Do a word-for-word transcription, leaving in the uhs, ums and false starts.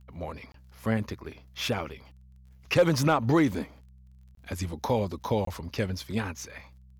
morning, frantically shouting, "Kevin's not breathing," as he recalled the call from Kevin's fiancée.